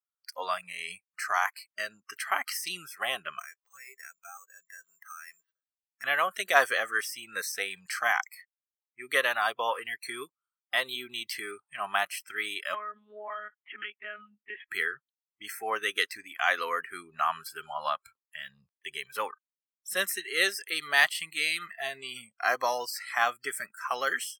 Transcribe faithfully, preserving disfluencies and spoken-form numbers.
along a track, and the track seems random. I've played about a dozen times, and I don't think I've ever seen the same track. You get an eyeball in your queue, and you need to, you know, match three or more to make them disappear before they get to the Eye Lord, who noms them all up, and the game is over. Since it is a matching game, and the eyeballs have different colors,